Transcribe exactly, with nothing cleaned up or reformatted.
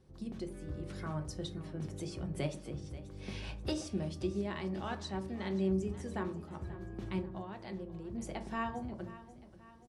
gibt es sie, die Frauen zwischen fünfzig und sechzig. Ich möchte hier einen Ort schaffen, an dem sie zusammenkommen. Ein Ort, an dem Lebenserfahrung und